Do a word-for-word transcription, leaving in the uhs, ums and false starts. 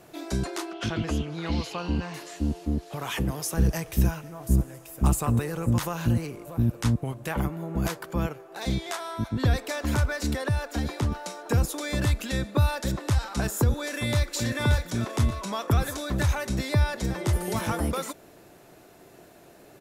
خمسمية وصلنا وراح نوصل أكثر، أساطير بظهري وبدعمهم أكبر. لايكات حبشكلات تصوير كليبات أسوي رياكشنات مقالب وتحديات وحبك